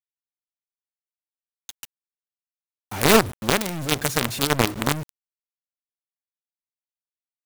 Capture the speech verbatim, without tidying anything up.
A yau yanayin zai kasance mai ɗumi